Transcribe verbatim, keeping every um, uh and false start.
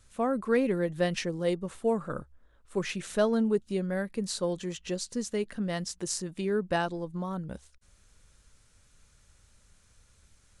Far greater adventure lay before her, for she fell in with the American soldiers just as they commenced the severe Battle of Monmouth.